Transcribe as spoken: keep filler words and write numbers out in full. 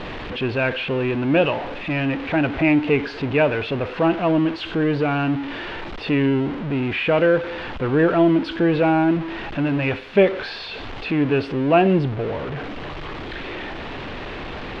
which is actually in the middle, and it kind of pancakes together. So the front element screws on to the shutter, the rear element screws on, and then they affix to this lens board.